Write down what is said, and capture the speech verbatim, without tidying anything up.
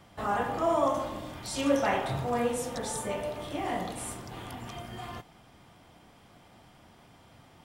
Pot of gold. She would buy toys for sick kids.